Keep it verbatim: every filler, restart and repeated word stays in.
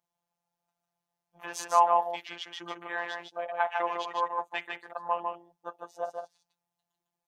This novel features two appearances by actual historical figures among the possessed.